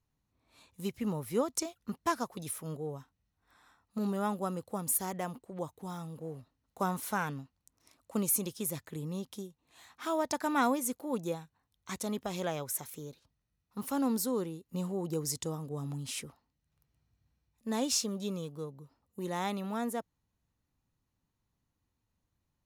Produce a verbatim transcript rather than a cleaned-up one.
vipimo vyote mpaka kujifungua. Mume wangu amekuwa msaada mkubwa kwangu. Kwa mfano, kunisindikiza kliniki, au hata kama hawezi kuja, atanipa hela ya usafiri. Mfano mzuri ni huu ujauzito wangu wa mwisho. Naishi mjini Igogo, wilayani Mwanza.